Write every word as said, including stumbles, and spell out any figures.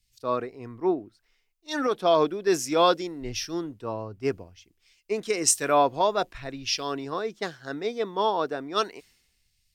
رفتار امروز این رو تا حدود زیادی نشون داده باشیم. اینکه اضطراب‌ها و پریشانی‌هایی که همه ما آدمیان